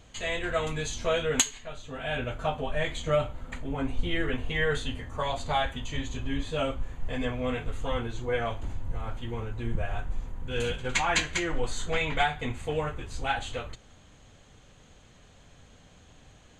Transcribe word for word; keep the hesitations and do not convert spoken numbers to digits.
Standard on this trailer, and this customer added a couple extra, one here and here, so you could cross tie if you choose to do so, and then one at the front as well uh, if you want to do that. The divider here will swing back and forth. It's latched up